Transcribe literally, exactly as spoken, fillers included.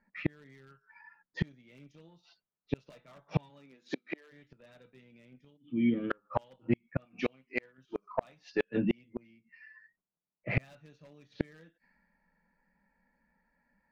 superior to the angels, just like our calling is superior to that of being angels. We are called to become joint heirs with Christ, if indeed we have his Holy Spirit.